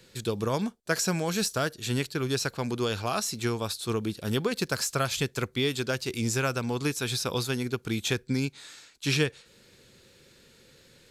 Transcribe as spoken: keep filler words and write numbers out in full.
v dobrom, tak sa môže stať, že niektorí ľudia sa k vám budú aj hlásiť, že o vás chcú robiť a nebudete tak strašne trpieť, že dáte inzerát a modliť sa, že sa ozve niekto príčetný. Čiže